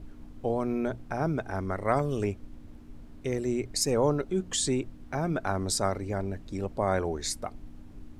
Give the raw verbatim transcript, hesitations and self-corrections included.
on M M-ralli, eli se on yksi M M-sarjan kilpailuista.